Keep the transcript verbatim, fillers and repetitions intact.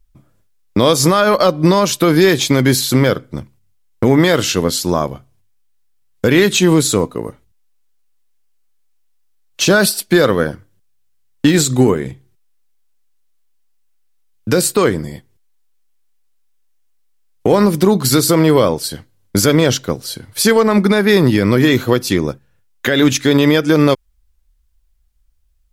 Но знаю одно, что вечно бессмертно. Умершего слава. Речи Высокого. Часть первая. Изгои. Достойные. Он вдруг засомневался, замешкался. Всего на мгновенье, но ей хватило. Колючка немедленно